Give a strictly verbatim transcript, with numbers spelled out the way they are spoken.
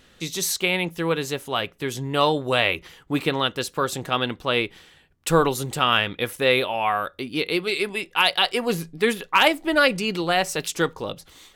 He's just scanning through it as if, like, there's no way we can let this person come in and play Turtles in Time if they are. It, it, it, I, I, it was. There's. I've been I D'd less at strip clubs.